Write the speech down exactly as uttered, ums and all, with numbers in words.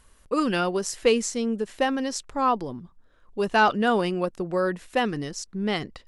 Una was facing the feminist problem without knowing what the word feminist meant.